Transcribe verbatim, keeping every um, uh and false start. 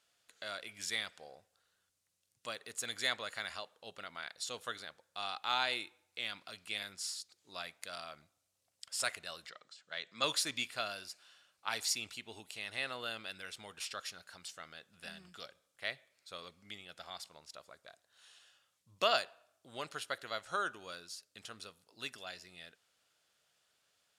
uh, example, but it's an example that kind of helped open up my eyes. So, for example, uh, I am against like um, psychedelic drugs, right? Mostly because I've seen people who can't handle them, and there's more destruction that comes from it than mm. good. Okay, so meaning at the hospital and stuff like that. But one perspective I've heard was in terms of legalizing it.